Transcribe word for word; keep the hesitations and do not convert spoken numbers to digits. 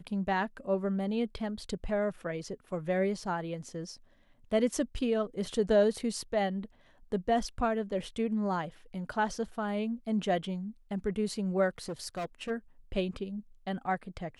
looking back over many attempts to paraphrase it for various audiences, that its appeal is to those who spend the best part of their student life in classifying and judging and producing works of sculpture, painting, and architecture.